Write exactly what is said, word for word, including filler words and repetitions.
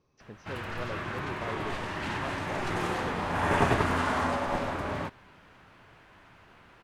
considering one of anybody with